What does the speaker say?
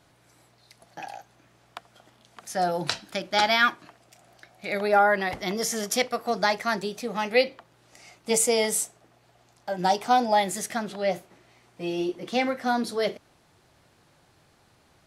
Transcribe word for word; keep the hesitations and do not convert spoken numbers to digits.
Uh, so take that out. Here we are, and this is a typical Nikon D two hundred. This is a Nikon lens. This comes with, the, the camera comes with